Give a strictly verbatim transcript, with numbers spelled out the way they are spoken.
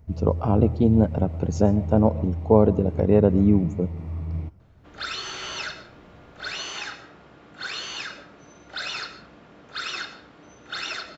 Contro Alekhine rappresentano il cuore della carriera di Juve.